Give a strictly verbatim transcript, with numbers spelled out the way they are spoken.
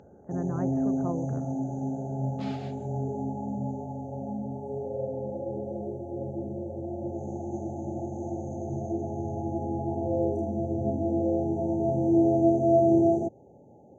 and the nights were colder.